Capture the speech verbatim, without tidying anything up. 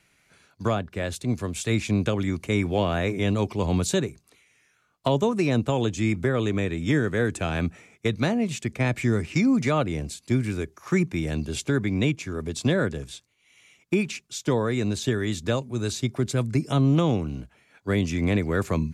broadcasting from station W K Y in Oklahoma City. Although the anthology barely made a year of airtime, it managed to capture a huge audience due to the creepy and disturbing nature of its narratives. Each story in the series dealt with the secrets of the unknown, ranging anywhere from